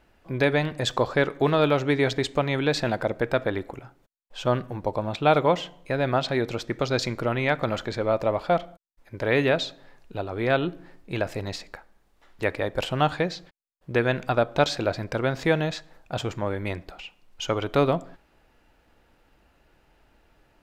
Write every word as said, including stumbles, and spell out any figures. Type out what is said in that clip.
deben escoger uno de los vídeos disponibles en la carpeta película. Son un poco más largos y además hay otros tipos de sincronía con los que se va a trabajar, entre ellas la labial y la cinésica. Ya que hay personajes, deben adaptarse las intervenciones a sus movimientos, sobre todo